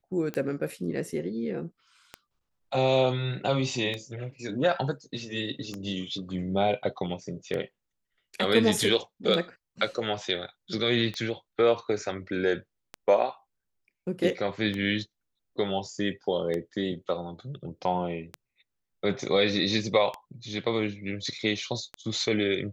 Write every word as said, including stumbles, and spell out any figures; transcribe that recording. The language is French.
coup, heu, tu as même pas fini la série, heu? Hem, ah oui, c'est c'est une bonne question. Déjà, en fait, j'ai des j'ai du j'ai du mal à commencer une série. À En fait, j'ai commencer? toujours peur D'accord. à commencer, ouais. Parce qu'en fait, j'ai toujours peur que ça me plaise pas et OK. qu'en fait, je vais juste commencer pour arrêter et perdre un peu mon temps et en fait, ouais, j'ai je sais pas, j'ai pas je je me suis créé, je pense, tout seul, heu, une